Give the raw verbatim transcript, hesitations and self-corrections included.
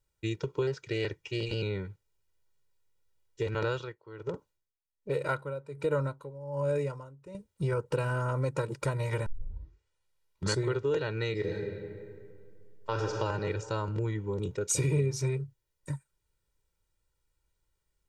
Y tú puedes creer que, que no las recuerdo. Eh, acuérdate que era una como de diamante y otra metálica negra. Me Sí, acuerdo de la negra. Ah, esa espada negra estaba muy bonita también. sí, sí.